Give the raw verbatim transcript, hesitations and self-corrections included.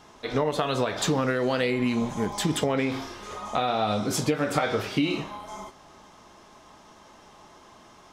Like normal saunas are like two hundred, one eighty, two twenty. Um, it's a different type of heat.